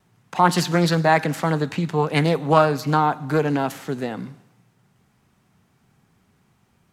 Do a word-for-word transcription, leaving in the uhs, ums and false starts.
Pontius brings him back in front of the people, and it was not good enough for them.